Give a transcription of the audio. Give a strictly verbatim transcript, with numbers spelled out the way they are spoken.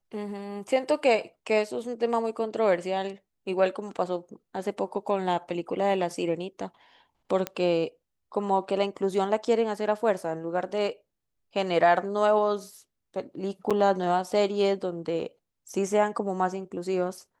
Ujú. Siento que, que eso es un tema muy controversial, igual como pasó hace poco con la película de La Sirenita, porque como que la inclusión la quieren hacer a fuerza, en lugar de generar nuevas películas, nuevas series donde sí sean como más inclusivas.